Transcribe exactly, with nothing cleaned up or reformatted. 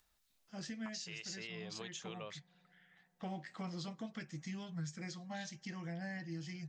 Así me Sí, desestreso, sí, no muy sé, como que, chulos. como que cuando son competitivos me estreso más y quiero ganar y así.